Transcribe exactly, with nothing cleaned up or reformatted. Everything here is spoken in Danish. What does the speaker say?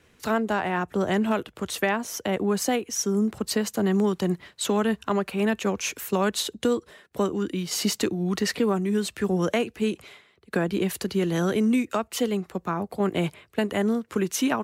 Strand, der er blevet anholdt på tværs af U S A siden protesterne mod den sorte amerikaner George Floyds død brød ud i sidste uge. Det skriver nyhedsbureauet A P. Det gør de efter, de har lavet en ny optælling på baggrund af blandt andet politiafdelingen